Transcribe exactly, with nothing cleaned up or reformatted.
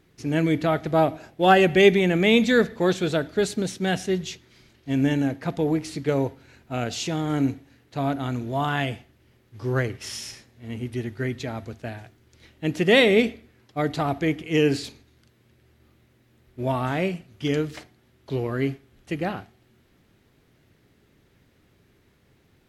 And then we talked about why a baby in a manger, of course, was our Christmas message. And then a couple weeks ago, uh, Sean taught on why grace. And he did a great job with that. And today, our topic is why give glory to God.